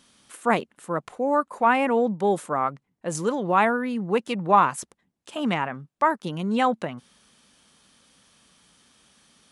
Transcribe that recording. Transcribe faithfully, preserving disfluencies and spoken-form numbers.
Fright for a poor, quiet old bullfrog as little wiry, wicked Wasp came at him, barking and yelping.